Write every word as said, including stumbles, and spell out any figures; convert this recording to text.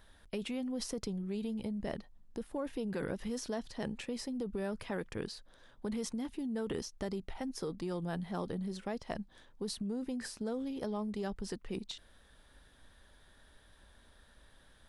Adrian was sitting reading in bed, the forefinger of his left hand tracing the Braille characters, when his nephew noticed that a pencil the old man held in his right hand was moving slowly along the opposite page.